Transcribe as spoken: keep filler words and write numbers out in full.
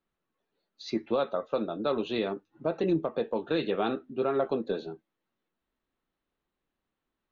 Situat al front d'Andalusia, va tenir un paper poc rellevant durant la contesa.